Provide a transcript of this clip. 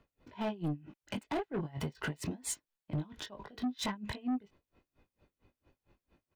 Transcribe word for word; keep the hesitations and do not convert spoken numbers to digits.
Pain. It's everywhere this Christmas, in our chocolate and champagne